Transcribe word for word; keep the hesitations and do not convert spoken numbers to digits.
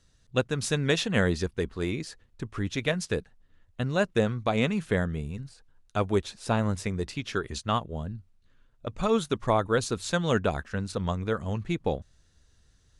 Let them send missionaries, if they please, to preach against it, and let them, by any fair means, of which silencing the teacher is not one, oppose the progress of similar doctrines among their own people.